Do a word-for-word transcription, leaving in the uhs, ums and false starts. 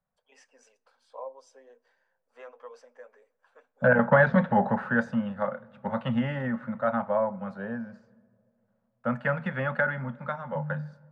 esquisito. Só você vendo para você entender. É, eu conheço muito pouco. Eu fui assim, tipo, Rock in Rio, fui no Carnaval algumas vezes. Tanto que ano que vem eu quero ir muito no Carnaval. Faz